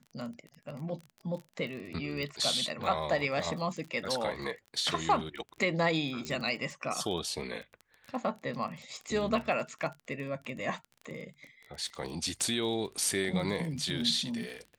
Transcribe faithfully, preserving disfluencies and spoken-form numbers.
なんていうんですかね、も持ってる優越感みたいなのがあったりはしますけど、確かにね、所有傘っ欲。てないじゃないですか。そうですよね。傘ってまあ必要だから使ってるわけであって、確かに実用性がね、重視で、